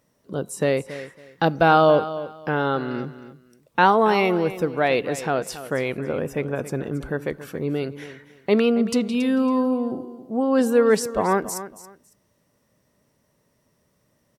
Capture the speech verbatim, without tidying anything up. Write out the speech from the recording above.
let's say, about um, allying with the right is how it's framed, though I think that's an imperfect framing. I mean, did you, what was the response